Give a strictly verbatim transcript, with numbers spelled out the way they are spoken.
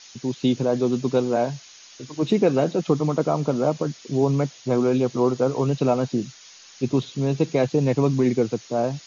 तू सीख रहा है, जो जो तू कर रहा है, तो तू कुछ ही कर रहा है, चाहे छोटा मोटा काम कर रहा है, बट वो उनमें रेगुलरली अपलोड कर, उन्हें चलाना चाहिए कि तू उसमें से कैसे नेटवर्क बिल्ड कर सकता है।